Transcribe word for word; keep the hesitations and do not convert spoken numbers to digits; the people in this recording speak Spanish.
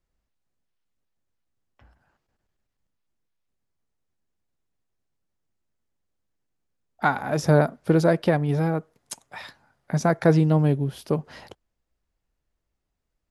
Ah, esa, pero sabe que a mí esa, esa casi no me gustó.